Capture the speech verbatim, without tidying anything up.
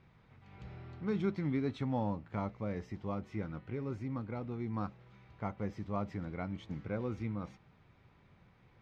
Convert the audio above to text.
Međutim, vidjet ćemo kakva je situacija na prijelazima gradovima, kakva je situacija na graničnim prelazima.